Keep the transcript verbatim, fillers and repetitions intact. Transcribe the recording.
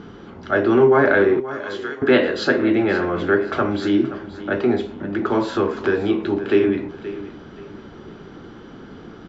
I don't know why I was very bad at sight reading and I was very clumsy. I think it's because of the need to play with